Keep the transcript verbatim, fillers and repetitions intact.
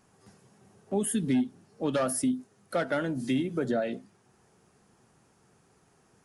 ਉਸ ਦੀ ਉਦਾਸੀ ਘਟਣ ਦੀ ਬਜਾਏ